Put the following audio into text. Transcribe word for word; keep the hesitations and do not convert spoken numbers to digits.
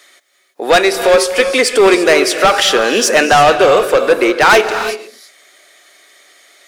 One is for strictly storing the instructions and the other for the data items.